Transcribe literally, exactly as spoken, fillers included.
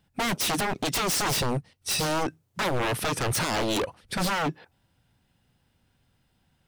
那其中一件事情其实让我非常诧异哦，就是